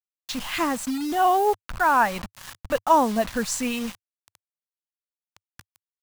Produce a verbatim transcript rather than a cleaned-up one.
She has no pride, but I'll let her see.